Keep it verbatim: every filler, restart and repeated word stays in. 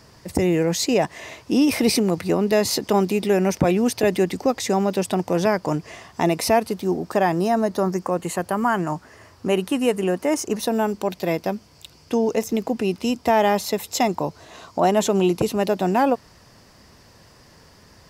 Δεύτερη Ρωσία ή χρησιμοποιώντας τον τίτλο ενός παλιού στρατιωτικού αξιώματος των Κοζάκων, ανεξάρτητη Ουκρανία με τον δικό της αταμάνο. Μερικοί διαδηλωτές ύψωναν πορτρέτα του εθνικού ποιητή Ταράς Σεφτσένκο. Ο ένας ομιλητής μετά τον άλλο